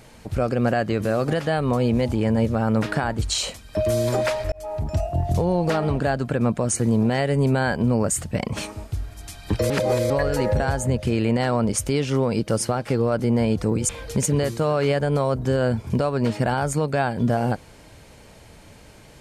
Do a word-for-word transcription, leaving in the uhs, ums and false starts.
U programu Radio Beograda moje ime Dijana Ivanov-Kadić. U glavnom gradu prema poslednjim merenjima nula stepeni. Volili praznike ili ne, oni stižu i to svake godine i to isto. Mislim da je to jedan od dovoljnih razloga da